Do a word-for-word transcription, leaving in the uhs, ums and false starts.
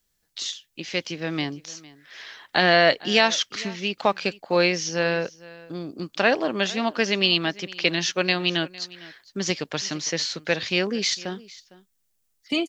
efetivamente. Uh, e acho que vi qualquer coisa, um, um trailer, mas vi uma coisa mínima, tipo pequena, chegou nem um minuto. Mas aquilo pareceu-me ser super realista. Sim,